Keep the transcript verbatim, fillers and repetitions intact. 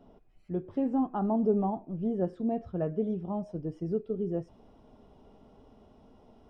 Le présent amendement vise à soumettre la délivrance de ces autorisations